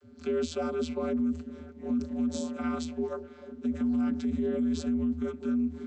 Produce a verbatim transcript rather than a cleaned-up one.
they're satisfied with what's asked for, they come back to here, they say we're good, then